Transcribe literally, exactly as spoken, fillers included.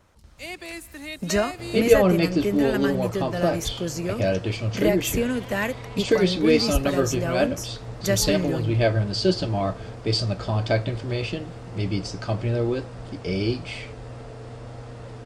Jo, més atent a entendre la magnitud de la discussió, reacciono tard i quan vull disparar els lleons, ja són lluny. Based on the contact information, maybe it's the company they're with, the age.